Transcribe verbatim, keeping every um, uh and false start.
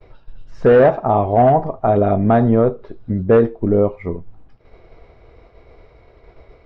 Sert à rendre à la maniotte une belle couleur jaune.